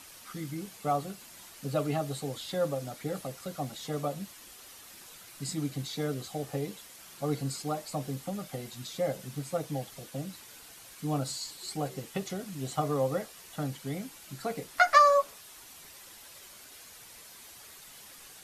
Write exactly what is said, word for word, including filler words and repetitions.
preview browser is that we have this little share button up here. If I click on the share button, you see we can share this whole page, or we can select something from the page and share it. We can select multiple things. If you want to select a picture, you just hover over it, turns green, and click it.